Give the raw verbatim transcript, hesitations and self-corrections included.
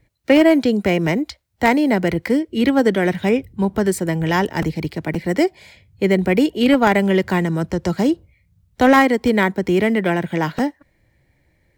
Parenting payment தனிநபருக்கு இருபது டாலர்கள் முப்பது சதங்களால் அதிகரிக்கப்படுகிறது. இதன்படி இரு வாரங்களுக்கான மொத்த தொகை தொள்ளாயிரத்தி நாற்பத்தி இரண்டு டாலர்களாக